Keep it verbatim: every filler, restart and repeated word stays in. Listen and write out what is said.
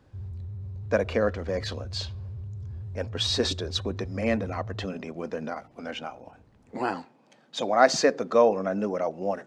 that a character of excellence and persistence would demand an opportunity where they're not, when there's not one. Wow. So when I set the goal and I knew what I wanted,